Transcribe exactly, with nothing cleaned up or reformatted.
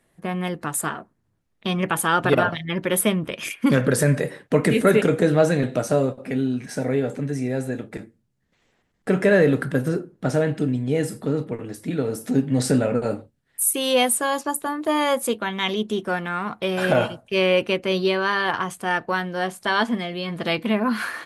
En el pasado. En el pasado, perdón, Ya, en el presente. en el presente. Porque Sí, Freud sí. creo que es más en el pasado, que él desarrolla bastantes ideas de lo que, creo que era de lo que pas- pasaba en tu niñez o cosas por el estilo. Estoy, no sé la verdad. Sí, eso es bastante psicoanalítico, ¿no? Eh, Ajá. que, que te lleva hasta cuando estabas en el vientre, creo.